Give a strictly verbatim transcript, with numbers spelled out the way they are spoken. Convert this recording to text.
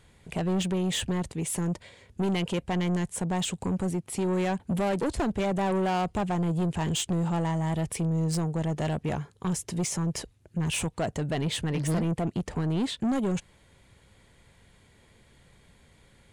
kevésbé ismert, viszont mindenképpen egy nagyszabású kompozíciója, vagy ott van például a Paván egy infáns nő halálára című zongoradarabja. Azt viszont már sokkal többen ismerik uh-huh. szerintem itthon is. Nagyon